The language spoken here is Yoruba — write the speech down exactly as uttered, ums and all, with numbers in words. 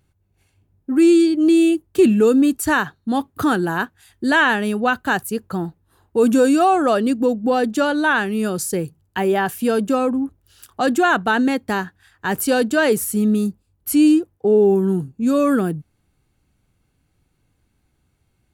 Rí ní kìlómítà mọ́kànlá láàárín wákàtí kan. Òjò yóò rọ̀ ní gbogbo ọjọ́ láàárín ọ̀sẹ̀ àyàfi Ọjọ́rú, ọjọ́ Àbámẹ́ta àti ọjọ́ Ìsinmi tí oòrùn yóò ràn.